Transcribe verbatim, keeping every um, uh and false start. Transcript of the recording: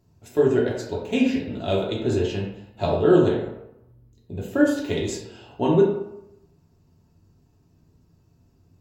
further explication of a position held earlier. In the first case, one would